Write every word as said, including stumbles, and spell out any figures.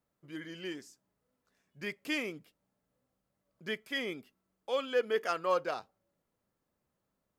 be released. The king, the king only make an order.